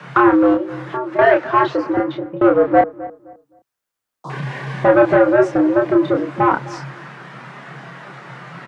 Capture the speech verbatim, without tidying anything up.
Army, very cautious mention here with that. And let them listen, look into the thoughts.